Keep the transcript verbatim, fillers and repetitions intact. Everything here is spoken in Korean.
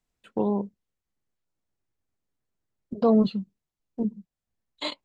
저 너무 좋.